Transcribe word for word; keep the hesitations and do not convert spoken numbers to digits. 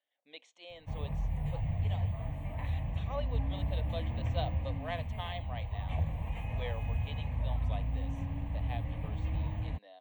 mixed in, so it's, but, you know, Hollywood really could have fudged this up, but we're at a time right now where we're getting films like this that have diversity in them.